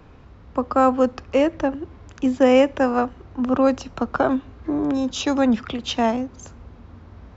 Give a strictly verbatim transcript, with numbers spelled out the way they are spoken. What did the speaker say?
пока вот это из-за этого вроде пока ничего не включается